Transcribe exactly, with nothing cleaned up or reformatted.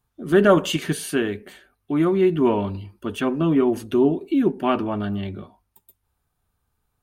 Wydał cichy syk, ujął jej dłoń, pociągnął ją w dół i upadła na niego.